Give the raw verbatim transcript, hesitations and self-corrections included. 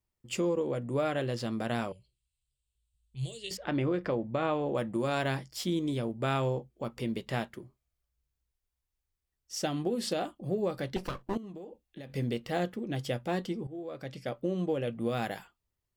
mchoro wa duara la zambarau. Moses ameweka ubao wa duara chini ya ubao wa pembe tatu. Sambusa huwa katika umbo la pembe tatu na chapati huwa katika umbo la duara.